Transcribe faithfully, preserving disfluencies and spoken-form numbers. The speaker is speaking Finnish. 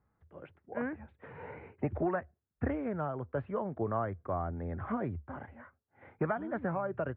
kaksitoistavuotias. Mm. Niin kuule, treenailuttaisi jonkun aikaa niin haitaria. Ja välillä se haitari